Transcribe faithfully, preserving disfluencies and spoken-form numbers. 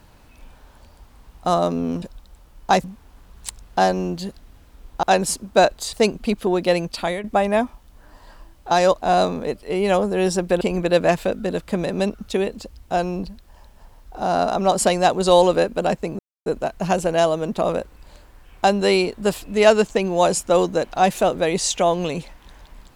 Um, I and and but I think people were getting tired by now. I um, it you know there is a bit of bit of effort, bit of commitment to it, and uh, I'm not saying that was all of it, but I think that that has an element of it. And the the the other thing was though that I felt very strongly